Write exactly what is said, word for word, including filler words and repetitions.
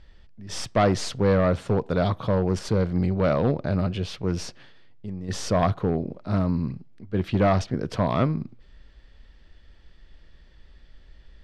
this space where I thought that alcohol was serving me well, and I just was in this cycle. Um, but if you'd asked me at the time,